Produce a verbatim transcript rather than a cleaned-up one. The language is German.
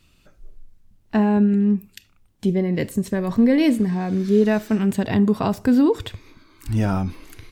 ähm, die wir in den letzten zwei Wochen gelesen haben. Jeder von uns hat ein Buch ausgesucht. Ja.